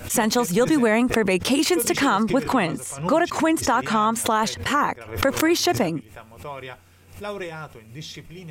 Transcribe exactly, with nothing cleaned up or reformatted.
essentials you'll be wearing for vacations to come with Quince. Go to quince dot com slash pack for free shipping.